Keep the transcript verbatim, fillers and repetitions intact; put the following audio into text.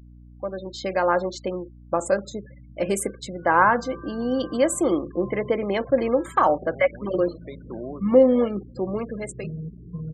Quando a gente chega lá, a gente tem bastante é, receptividade e, e, assim, o entretenimento ali não falta. A tecnologia, muito, muito respeitoso.